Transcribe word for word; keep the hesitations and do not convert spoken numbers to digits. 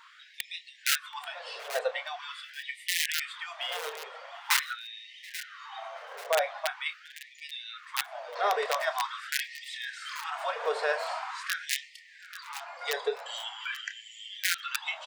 Mas a Mega Wilson do Future used to be quite quite big in the track. Now we're talking about the folding process. The folding process, you have to